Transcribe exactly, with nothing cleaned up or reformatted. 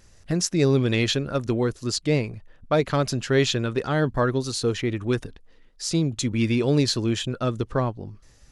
hence the elimination of the worthless gangue by concentration of the iron particles associated with it seemed to be the only solution of the problem.